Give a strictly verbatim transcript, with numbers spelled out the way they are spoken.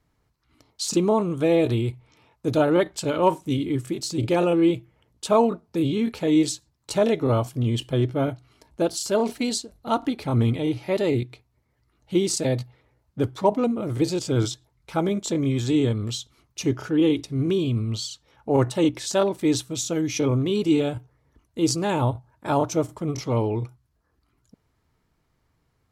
Simon Verdi, the director of the Uffizi Gallery, told the U K's Telegraph newspaper that selfies are becoming a headache. He said, "The problem of visitors coming to museums to create memes or take selfies for social media is now out of control."